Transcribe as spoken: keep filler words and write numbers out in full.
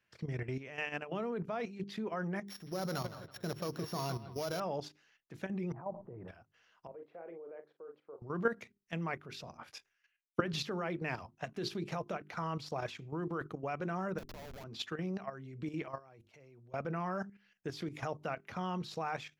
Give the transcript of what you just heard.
community, and I want to invite you to our next webinar. It's going to focus on what else? Defending health data. I'll be chatting with experts from Rubrik and Microsoft. Register right now at thisweekhealth.com slash Rubrik webinar. That's all one string, R U B R I K webinar. thisweekhealth.com slash